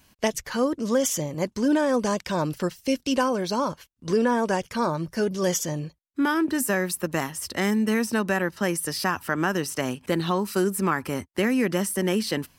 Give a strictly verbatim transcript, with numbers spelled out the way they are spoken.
That's code LISTEN at Blue Nile dot com for fifty dollars off. Blue Nile dot com, code LISTEN. Mom deserves the best, and there's no better place to shop for Mother's Day than Whole Foods Market. They're your destination